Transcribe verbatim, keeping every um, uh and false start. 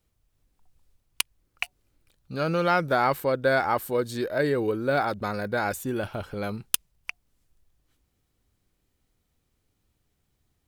Nyɔnu la da afɔ ɖe afɔ dzi eye wòlé agbalẽ ɖe asi le xexlẽm.